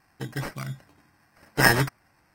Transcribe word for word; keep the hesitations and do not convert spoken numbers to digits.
This one. Yeah,